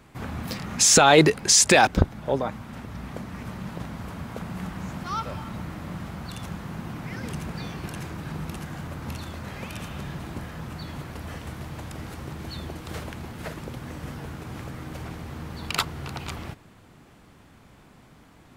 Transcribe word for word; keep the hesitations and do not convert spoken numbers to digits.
Side step. Hold on.